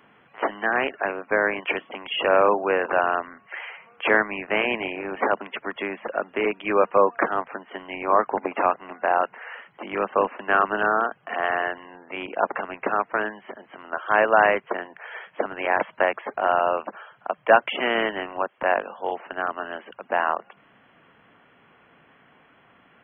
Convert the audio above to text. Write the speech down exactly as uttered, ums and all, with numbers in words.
Tonight I have a very interesting show with um, Jeremy Vaeni, who's helping to produce a big U F O conference in New York. We'll be talking about the U F O phenomena and the upcoming conference and some of the highlights and some of the aspects of abduction and what that whole phenomenon is about.